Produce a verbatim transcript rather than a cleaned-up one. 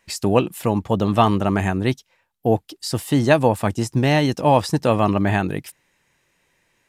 Ståhl från podden Vandra med Henrik. Och Sofia var faktiskt med i ett avsnitt av Vandra med Henrik.